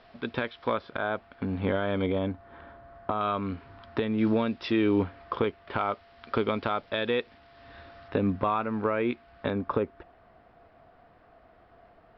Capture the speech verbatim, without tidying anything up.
the Text Plus app, and here I am again. Um, then you want to click top, click on top edit, then bottom right, and click